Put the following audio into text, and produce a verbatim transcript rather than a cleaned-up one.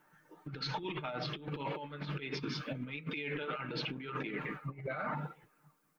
The school has two performance spaces, a main theatre and a studio theatre.